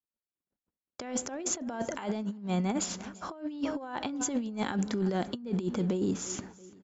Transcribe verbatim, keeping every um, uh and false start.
There are stories about Adan Jimenez, Hori Hua, and Zarina Abdullah in the database.